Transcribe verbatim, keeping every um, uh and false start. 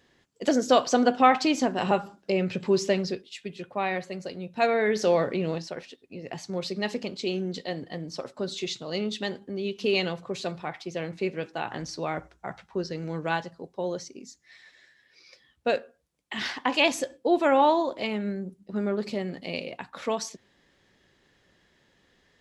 It doesn't stop. Some of the parties have have um, proposed things which would require things like new powers, or you know, sort of a more significant change in, in sort of constitutional arrangement in the U K. And of course, some parties are in favour of that, and so are are proposing more radical policies. But I guess overall, um, when we're looking uh, across